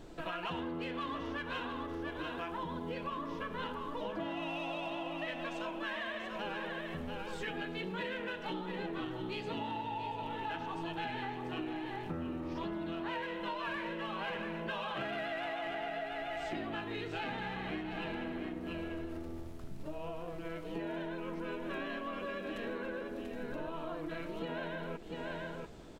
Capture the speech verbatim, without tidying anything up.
Valant dimanche blanche, valant dimanche blanc, au long des deux cents mètres, sur le petit fil le temps humain, disons la chansonnette, chantons Noël, Noël, Noël, Noël, sur ma musette. Bonne Vierge, mère de Dieu, bonne Vierge.